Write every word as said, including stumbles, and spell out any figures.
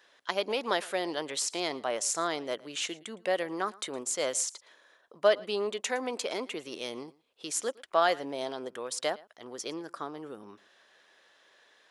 I had made my friend understand by a sign that we should do better not to insist, but being determined to enter the inn, he slipped by the man on the doorstep and was in the common room.